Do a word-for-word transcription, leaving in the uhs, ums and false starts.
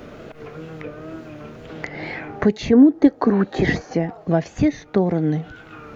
почему ты крутишься во все стороны